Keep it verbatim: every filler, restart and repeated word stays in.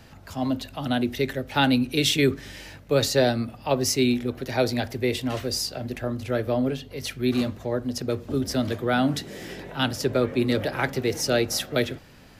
comment on any particular planning issue. But um, obviously, look, with the Housing Activation Office, I'm determined to drive on with it. It's really important. It's about boots on the ground, and it's about being able to activate sites right